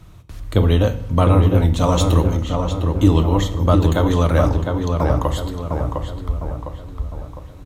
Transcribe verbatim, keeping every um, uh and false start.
Cabrera va reorganitzar les tropes i l'agost va atacar Vila-real, a la costa.